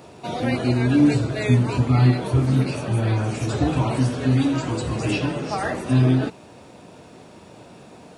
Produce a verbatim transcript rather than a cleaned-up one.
Already to provide public uh, transport or discipline transportation. Um,